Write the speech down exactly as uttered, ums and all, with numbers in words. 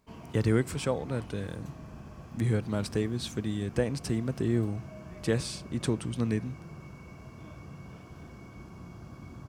Ja, det er jo ikke for sjovt, at øh, vi hørte Miles Davis, fordi øh, dagens tema, det er jo jazz i to tusind nitten.